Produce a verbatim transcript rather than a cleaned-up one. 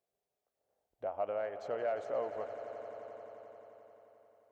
Daar hadden wij het zojuist over.